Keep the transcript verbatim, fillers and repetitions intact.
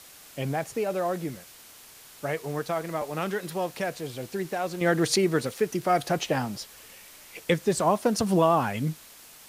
And that's the other argument, right? When we're talking about one hundred twelve catches or three thousand yard receivers or fifty-five touchdowns, if this offensive line